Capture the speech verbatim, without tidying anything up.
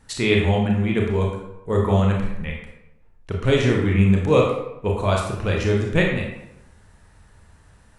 stay at home and read a book, or go on a picnic. The pleasure of reading the book will cost the pleasure of the picnic.